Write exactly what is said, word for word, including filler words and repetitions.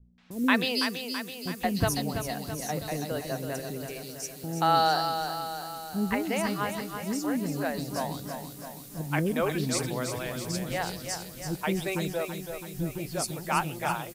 I mean, I mean, I mean, at some point, yes. I, I feel like that's gotta be the case. Uh, Isaiah Hodgins, where have you guys fallen? I've noticed him more lately. Yeah, yeah. I think he's a, he's a forgotten guy.